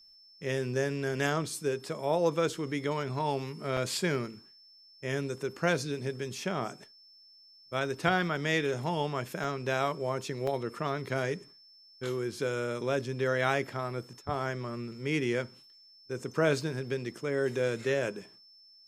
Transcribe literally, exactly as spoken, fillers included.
and then announced that all of us would be going home uh, soon, and that the president had been shot. By the time I made it home, I found out, watching Walter Cronkite, who was a legendary icon at the time on the media, that the president had been declared uh, dead.